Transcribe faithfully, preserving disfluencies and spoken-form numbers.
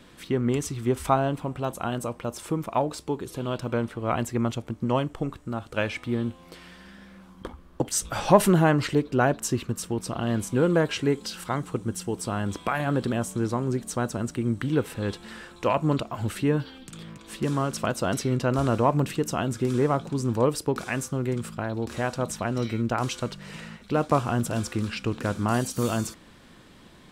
vier mäßig. Wir fallen von Platz eins auf Platz fünf. Augsburg ist der neue Tabellenführer, einzige Mannschaft mit neun Punkten nach drei Spielen. Ups, Hoffenheim schlägt Leipzig mit zwei zu eins. Nürnberg schlägt Frankfurt mit zwei zu eins. Bayern mit dem ersten Saisonsieg zwei zu eins gegen Bielefeld. Dortmund auch vier, viermal zwei zu eins hintereinander. Dortmund vier zu eins gegen Leverkusen. Wolfsburg eins zu null gegen Freiburg. Hertha zwei zu null gegen Darmstadt. Gladbach eins zu eins gegen Stuttgart. Mainz null zu eins